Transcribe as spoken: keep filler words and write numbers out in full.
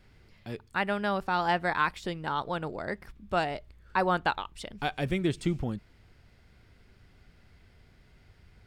I, I don't know if I'll ever actually not want to work, but I want the option. I, I think there's two points.